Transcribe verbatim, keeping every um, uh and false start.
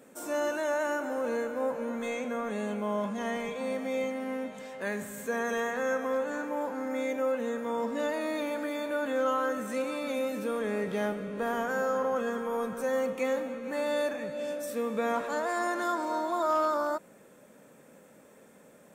السلام المؤمن المهيمن السلام المؤمن المهيمن العزيز الجبار المتكبر سبحان